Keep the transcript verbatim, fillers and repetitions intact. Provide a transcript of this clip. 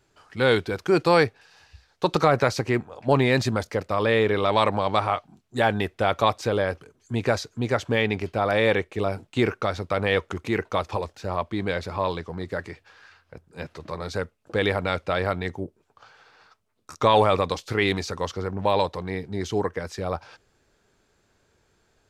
löytyy. Että kyllä toi, totta kai tässäkin moni ensimmäistä kertaa leirillä varmaan vähän jännittää, katselee, että mikäs, mikäs meininki täällä Eerikkilä kirkkaissa, tai ne ei ole kyllä kirkkaat valot, sehän on pimeä se halliko mikäkin. Et, et, tota, se pelihän näyttää ihan niin kuin kauhealta tuossa striimissä, koska se valot on niin, niin surkeat siellä.